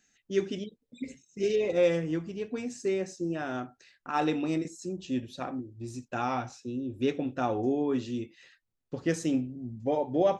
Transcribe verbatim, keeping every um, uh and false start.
E eu queria conhecer, é, eu queria conhecer assim a, a Alemanha nesse sentido, sabe? Visitar, assim, ver como está hoje, porque assim bo- boa